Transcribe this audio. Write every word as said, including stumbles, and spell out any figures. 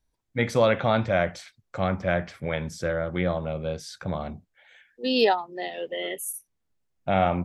Makes a lot of contact. Contact wins, Sarah. We all know this. Come on. We all know this. Um,